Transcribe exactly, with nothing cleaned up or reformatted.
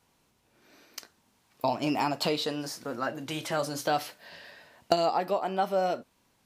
well, in annotations, like the details and stuff. Uh, I got another